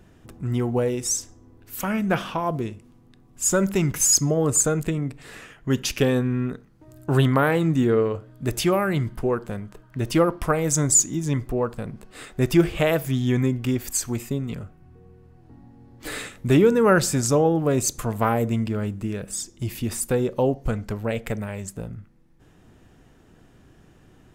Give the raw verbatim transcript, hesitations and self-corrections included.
new ways. Find a hobby, something small, something which can remind you that you are important, that your presence is important, that you have unique gifts within you. The universe is always providing you ideas if you stay open to recognize them.